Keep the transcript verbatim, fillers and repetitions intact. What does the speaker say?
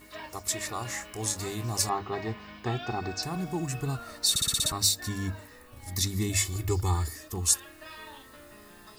Ta přišla až později na základě té tradice, nebo už byla součástí v dřívějších dobách toho